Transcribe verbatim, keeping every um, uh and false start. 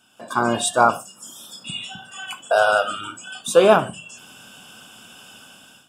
that kind of stuff. Um, so yeah.